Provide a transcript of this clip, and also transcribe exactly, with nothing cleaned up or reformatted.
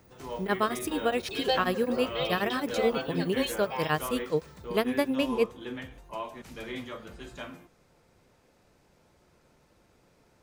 नवासी वर्ष की आयु में ग्यारह जून उन्नीस सौ तिरासी को लंदन में निधन